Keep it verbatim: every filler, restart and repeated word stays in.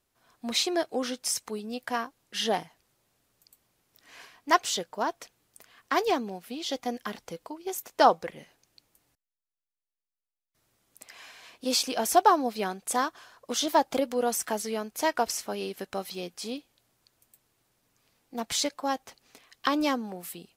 musimy użyć spójnika że. Na przykład Ania mówi, że ten artykuł jest dobry. Jeśli osoba mówiąca używa trybu rozkazującego w swojej wypowiedzi, na przykład Ania mówi: